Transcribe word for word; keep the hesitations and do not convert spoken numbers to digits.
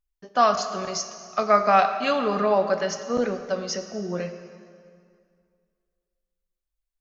taastumist, aga ka jõuluroogadest võõrutamise kuuri.